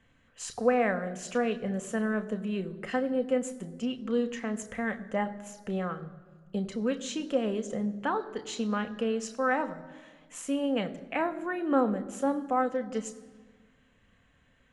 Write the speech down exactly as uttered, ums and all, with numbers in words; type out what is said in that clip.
square and straight in the center of the view, cutting against the deep blue transparent depths beyond, into which she gazed and felt that she might gaze forever, seeing at every moment some farther distance.